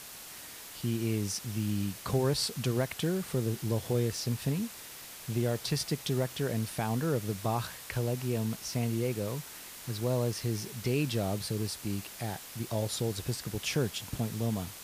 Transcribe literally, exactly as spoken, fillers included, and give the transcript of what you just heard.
He is the chorus director for the La Jolla Symphony, the artistic director and founder of the Bach Collegium San Diego, as well as his day job, so to speak, at the All Souls Episcopal Church in Point Loma.